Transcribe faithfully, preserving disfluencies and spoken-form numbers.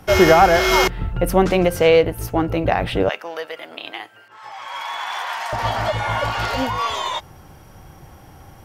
You got it. It's one thing to say it, it's one thing to actually like live it and mean it.